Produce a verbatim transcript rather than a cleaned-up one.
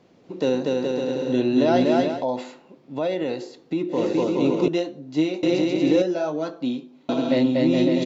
The life of various people included J. Lelawati and